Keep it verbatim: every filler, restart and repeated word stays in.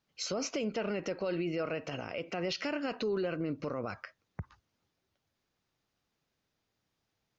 Zoazte interneteko helbide horretara eta deskargatu ulermen probak.